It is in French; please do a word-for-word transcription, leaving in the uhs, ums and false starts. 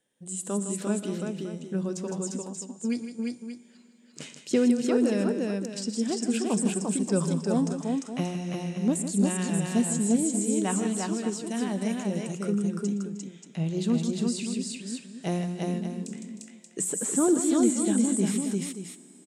Distance des fois, puis le retour en silence. Oui, oui, oui. Puis au niveau de, de, je te dirais, toujours dans cette envie de rencontre, euh, moi ce qui m'a fasciné, c'est la relation que tu as avec euh, ta communauté, euh, les gens qui te suivent, euh, euh, sans dire nécessairement des faits.